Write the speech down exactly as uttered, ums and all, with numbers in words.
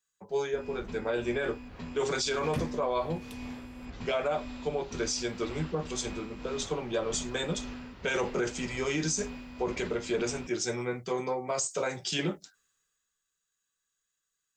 no podía por el tema del dinero. Le ofrecieron otro trabajo, gana como trescientos mil, cuatrocientos mil pesos colombianos menos, pero prefirió irse porque prefiere sentirse en un entorno más tranquilo